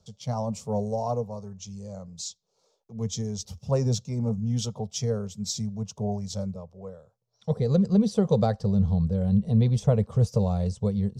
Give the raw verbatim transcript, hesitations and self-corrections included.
a challenge for a lot of other G Ms, which is to play this game of musical chairs and see which goalies end up where. Okay, let me let me circle back to Lindholm there and, and maybe try to crystallize what you're